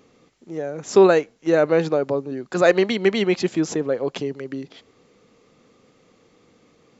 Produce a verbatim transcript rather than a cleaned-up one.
Yeah, so like yeah, marriage is not important to you, cause like maybe maybe it makes you feel safe, like okay maybe